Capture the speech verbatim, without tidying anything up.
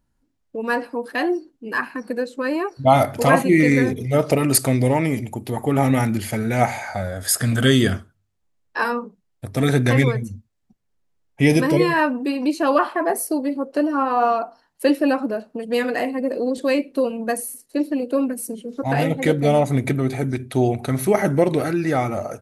وملح وخل نقعها كده شوية. بع- وبعد بتعرفي كده اللي هي الطريقة الاسكندراني اللي كنت باكلها انا عند الفلاح آه، في اسكندرية؟ اه، الطريقة الجميلة حلوة دي. دي. هي دي ما الطريقة. هي بي- بيشوحها بس وبيحط لها فلفل اخضر، مش بيعمل اي حاجة، وشوية توم بس، فلفل وتوم بس، مش بيحط اه، هي اي حاجة الكبدة انا اعرف تانية. ان الكبدة بتحب التوم. كان في واحد برضو قال لي على